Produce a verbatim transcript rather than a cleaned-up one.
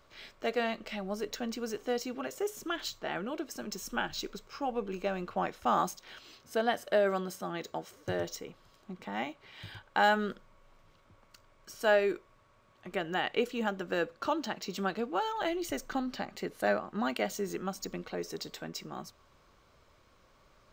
They're going, okay, was it twenty, was it thirty? Well, it says smashed there. In order for something to smash, it was probably going quite fast. So let's err on the side of thirty, okay? Um, so, again, there, if you had the verb contacted, you might go, well, it only says contacted. So my guess is it must have been closer to twenty miles.